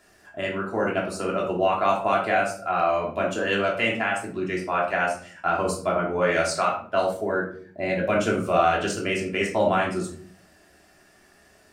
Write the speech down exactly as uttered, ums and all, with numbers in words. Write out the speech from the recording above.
and record an episode of the Walk Off podcast, uh, a bunch of a fantastic Blue Jays podcast uh, hosted by my boy uh, Scott Belfort, and a bunch of uh, just amazing baseball minds as